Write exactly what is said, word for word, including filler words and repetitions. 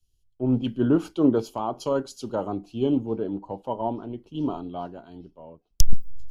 Um die Belüftung des Fahrzeugs zu garantieren, wurde im Kofferraum eine Klimaanlage eingebaut.